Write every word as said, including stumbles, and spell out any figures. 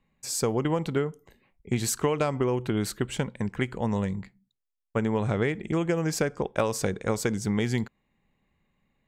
So what you want to do is just scroll down below to the description and click on the link. When you will have it, you will get on this site called Elsight. Elsight is amazing.